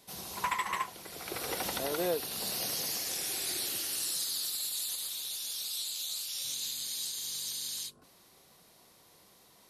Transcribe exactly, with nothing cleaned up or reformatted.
There it is.